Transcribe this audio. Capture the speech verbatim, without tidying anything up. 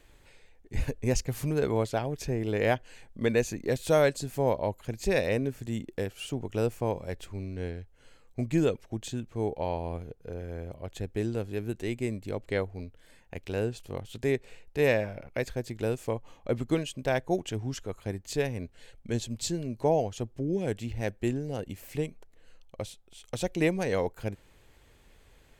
Jeg skal finde ud af, hvad vores aftale er. Men altså, jeg sørger altid for at kreditere Anne, fordi jeg er super glad for, at hun, øh, hun gider bruge tid på at, øh, at tage billeder. Jeg ved, det er ikke en af de opgaver, hun er gladest for. Så det, det er jeg rigtig, rigtig glad for. Og i begyndelsen, der er jeg god til at huske at kreditere hende. Men som tiden går, så bruger jeg de her billeder i flæng. Og, og så glemmer jeg jo at kreditere.